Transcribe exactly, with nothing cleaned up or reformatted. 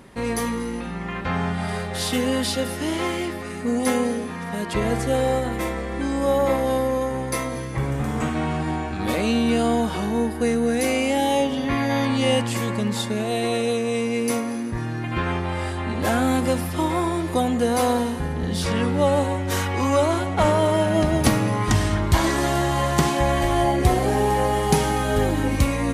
是是非非无法抉择，哦，没有后悔，为爱日夜去跟随。那个疯狂的人是我。哦哦